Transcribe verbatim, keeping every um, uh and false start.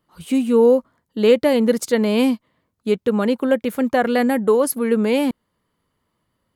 அய்யய்யோ லேட்டா எந்திரிச்சுட்டனே, எட்டு மணிக்குள்ள டிபன் தரலன்னா டோஸ் விழுமே.